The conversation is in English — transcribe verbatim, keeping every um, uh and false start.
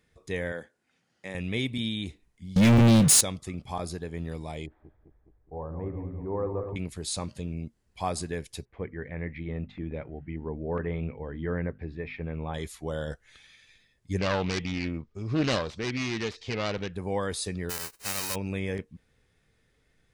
there, and maybe you need something positive in your life, or maybe you're looking for something positive to put your energy into that will be rewarding, or you're in a position in life where, you know, maybe you, who knows, maybe you just came out of a divorce and you're kind of lonely.